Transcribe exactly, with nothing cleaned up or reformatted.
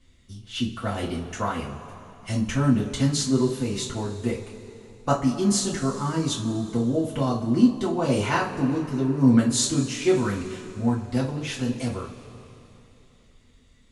she cried in triumph, and turned a tense little face toward Vic. But the instant her eyes moved, the wolf dog leaped away half the width of the room and stood shivering, more devilish than ever.